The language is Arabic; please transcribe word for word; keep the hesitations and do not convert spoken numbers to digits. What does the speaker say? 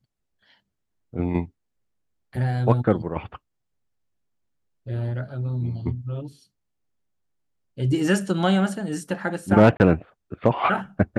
مم. رقبة فكر براحتك. من رقبة مم. من راس. دي ازازة المية مثلا، ازازة الحاجة الساعة. مثلا. صح. صح.